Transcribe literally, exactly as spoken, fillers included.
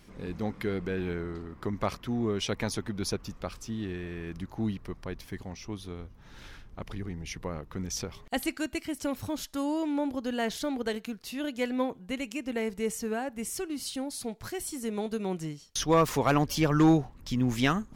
Et donc, euh, ben, euh, comme partout, euh, chacun s'occupe de sa petite partie et du coup, il ne peut pas être fait grand-chose euh, a priori, mais je ne suis pas connaisseur. À ses côtés, Christian Franchetot, membre de la Chambre d'agriculture, également délégué de la F D S E A, des solutions sont précisément demandées. Soit il faut ralentir l'eau qui nous vient,